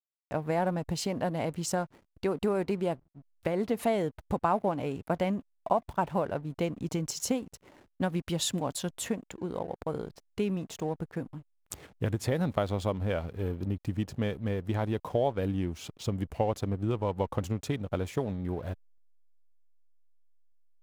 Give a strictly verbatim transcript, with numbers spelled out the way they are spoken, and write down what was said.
at være der med patienterne, at vi så, det var, det var jo det, vi valgte faget på baggrund af. Hvordan opretholder vi den identitet, når vi bliver smurt så tyndt ud over brødet? Det er min store bekymring. Ja, det taler han faktisk også om her, øh, Nick de Witt, med, med, vi har de her core values, som vi prøver at tage med videre, hvor, hvor kontinuiteten og relationen jo er